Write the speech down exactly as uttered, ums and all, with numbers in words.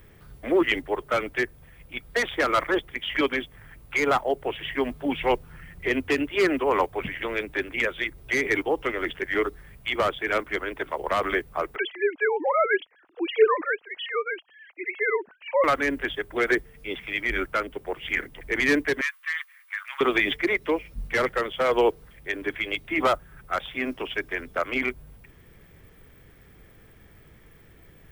muy importante, y pese a las restricciones que la oposición puso, entendiendo, la oposición entendía así, que el voto en el exterior iba a ser ampliamente favorable al presidente Evo Morales, pusieron restricciones y dijeron solamente se puede inscribir el tanto por ciento. Evidentemente, el número de inscritos, que ha alcanzado en definitiva a ciento setenta mil,